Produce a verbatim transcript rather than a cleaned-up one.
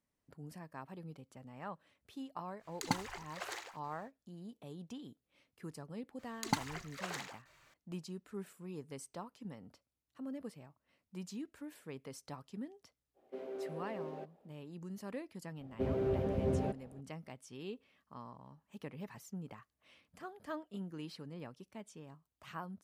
동사가 활용이 됐잖아요. P-R-O-O-F-R-E-A-D 교정을 보다 라는 동사입니다. Did you proofread this document? 한번 해보세요. Did you proofread this document? 좋아요. 네, 이 문서를 교정했나요? 라는 질문의 문장까지 어, 해결을 해봤습니다. 텅텅 English 오늘 여기까지예요. 다음